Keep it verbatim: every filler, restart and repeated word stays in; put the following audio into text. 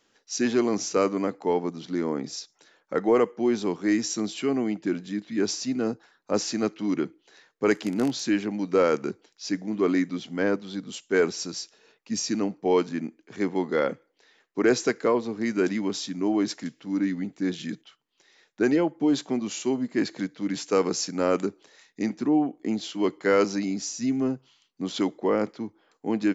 seja lançado na cova dos leões. Agora, pois, ó rei, sanciona o interdito e assina a assinatura, para que não seja mudada, segundo a lei dos medos e dos persas, que se não pode revogar. Por esta causa o rei Dario assinou a escritura e o interdito. Daniel, pois, quando soube que a escritura estava assinada, entrou em sua casa e em cima, no seu quarto, onde